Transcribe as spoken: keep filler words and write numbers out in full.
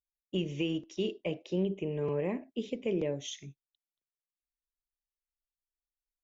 Η δίκη εκείνη την ώρα είχε τελειώσει